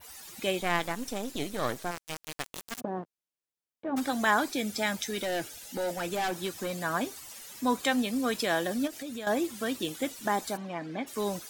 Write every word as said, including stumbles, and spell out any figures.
gây ra đám cháy dữ dội vào ngày bảy tháng ba. Trong thông báo trên trang Twitter, Bộ Ngoại giao Ukraine nói, một trong những ngôi chợ lớn nhất thế giới với diện tích ba trăm nghìn mét vuông